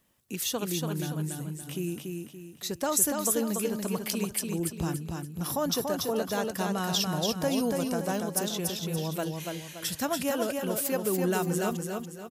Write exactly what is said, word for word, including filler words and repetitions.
אי אפשר להימנע מזה, כי כשאתה עושה דברים, נגיד, אתה מקליט באולפן. נכון שאתה יכול לדעת כמה השמעות היו, ואתה עדיין רוצה שישמיעו, אבל כשאתה מגיע להופיע באולם,